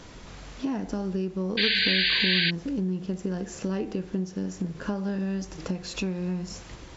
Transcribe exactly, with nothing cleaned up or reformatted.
yeah, it's all labeled. It looks very cool, and, and you can see like slight differences in the colors, the textures.